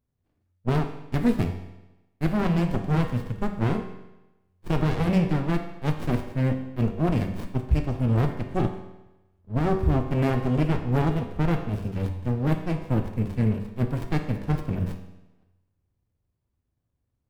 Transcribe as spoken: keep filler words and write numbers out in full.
Well, everything. Everyone needs a purpose to cook, right? So by gaining direct access to an audience of people who love to cook, Whirlpool can now deliver relevant product messages directly to its consumers and prospective customers.